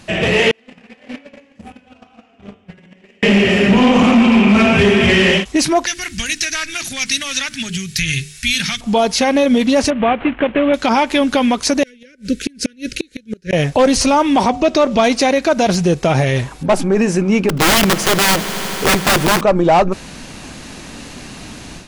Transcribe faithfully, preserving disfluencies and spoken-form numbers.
इस मौके पर बड़ी तादाद में ख्वातीन और हज़रात मौजूद थे। पीर हक बादशाह ने मीडिया से बातचीत करते हुए कहा कि उनका मकसद दुखी इंसानियत की खिदमत है और इस्लाम मोहब्बत और भाईचारे का दर्स देता है। बस मेरी जिंदगी के दो मकसद है, एक का मिलाद